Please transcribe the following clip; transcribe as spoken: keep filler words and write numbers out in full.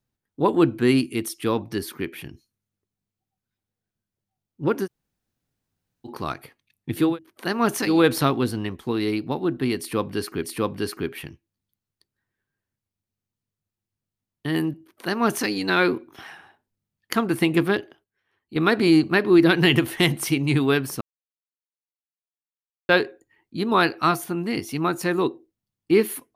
What would be its job description? What does it look like? If your they might say your website was an employee, what would be its job descrip job description? And they might say, you know, come to think of it, yeah, maybe maybe we don't need a fancy new website. So you might ask them this. You might say, look, if